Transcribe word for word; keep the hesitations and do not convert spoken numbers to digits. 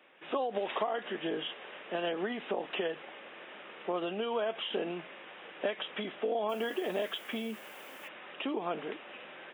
refillable cartridges and a refill kit for the new Epson X P four hundred and X P two hundred.